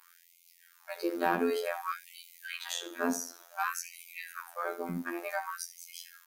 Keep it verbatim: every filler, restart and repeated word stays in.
Mit dem dadurch erworbenen britischen Pass war sie für die Verfolgung einigermaßen sicher.